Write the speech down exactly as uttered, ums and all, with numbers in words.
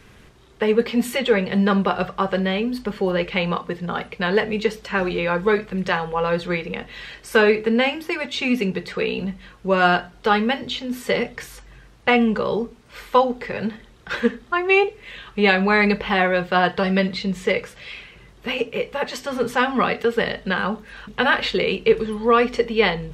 They were considering a number of other names before they came up with Nike. Now let me just tell you, I wrote them down while I was reading it. So the names they were choosing between were Dimension six, Bengal, Falcon. I mean, yeah, I'm wearing a pair of uh, Dimension six. They, it, that just doesn't sound right, does it, now? And actually, it was right at the end